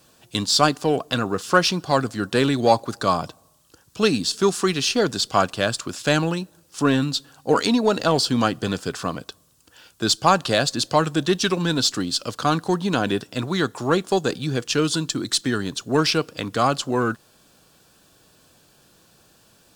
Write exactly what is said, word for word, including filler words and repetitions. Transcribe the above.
insightful, and a refreshing part of your daily walk with God. Please feel free to share this podcast with family, friends, or anyone else who might benefit from it. This podcast is part of the digital ministries of Concord United, and we are grateful that you have chosen to experience worship and God's Word